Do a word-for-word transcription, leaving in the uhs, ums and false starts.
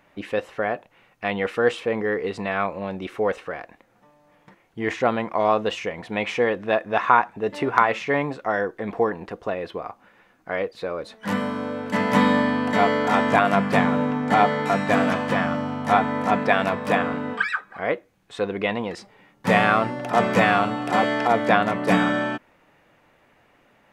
the fifth fret, and your first finger is now on the fourth fret. You're strumming all the strings. Make sure that the high, the two high strings are important to play as well. Alright, so it's up, up, down, up, down, up, up, down, up, down, up, up, down, up, down. Alright, so the beginning is down, up, down, up, up, down, up, down.